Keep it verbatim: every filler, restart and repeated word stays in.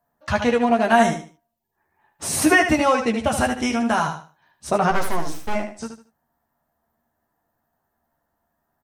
欠けるものがない。すべてにおいて満たされているんだ。その話をしてずっと